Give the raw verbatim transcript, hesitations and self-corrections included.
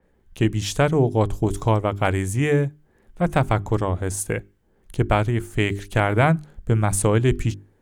که بیشتر اوقات خودکار و غریزیه و تفکر آهسته که برای فکر کردن به مسائل پیش